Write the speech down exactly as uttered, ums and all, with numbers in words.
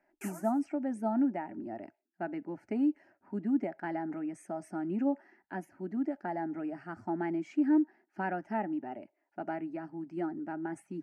بیزانس رو به زانو در میاره و به گفته‌ای حدود قلمروی ساسانی رو از حدود قلمروی هخامنشی هم فراتر میبره و بر یهودیان و مسیح